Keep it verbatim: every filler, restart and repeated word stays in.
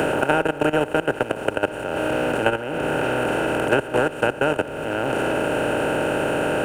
how did Leo Fender come up with that? You know what I mean? This works, that doesn't.